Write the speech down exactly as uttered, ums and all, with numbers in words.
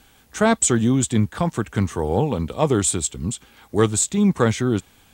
Traps are used in comfort control and other systems where the steam pressure is